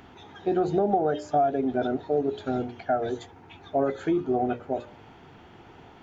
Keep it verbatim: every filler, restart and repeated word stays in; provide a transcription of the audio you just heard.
It was no more exciting than an overturned carriage or a tree blown across.